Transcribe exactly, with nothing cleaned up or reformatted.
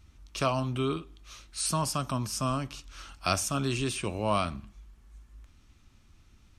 quarante-deux, cent cinquante-cinq à Saint-Léger-sur-Roanne